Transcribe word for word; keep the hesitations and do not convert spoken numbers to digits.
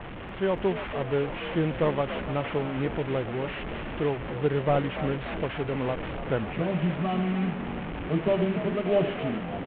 patriotów, aby świętować naszą niepodległość, którą wyrwaliśmy sto siedem lat temu. Rządzi z nami ojcowie niepodległości.